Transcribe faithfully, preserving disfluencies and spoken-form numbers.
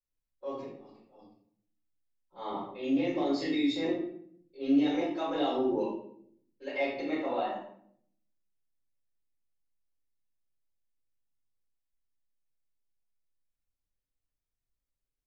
Okay okay okay. हाँ, Indian constitution India में कब लागू हुआ, मतलब एक्ट में कब आया?